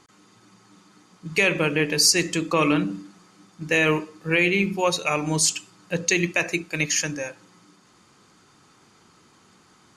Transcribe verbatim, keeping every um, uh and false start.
Gerber later said to Colon, There really was almost a telepathic connection there.